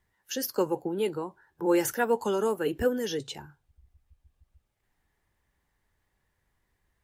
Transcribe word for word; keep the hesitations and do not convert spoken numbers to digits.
Wszystko wokół niego było jaskrawo kolorowe i pełne życia.